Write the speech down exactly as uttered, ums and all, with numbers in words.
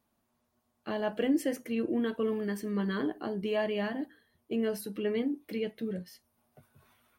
A la premsa escriu una columna setmanal al diari Ara en el suplement Criatures.